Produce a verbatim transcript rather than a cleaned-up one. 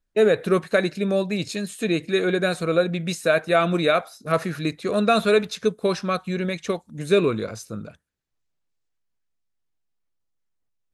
Evet, tropikal iklim olduğu için sürekli öğleden sonraları bir bir saat yağmur yağıp hafifletiyor. Ondan sonra bir çıkıp koşmak, yürümek çok güzel oluyor aslında.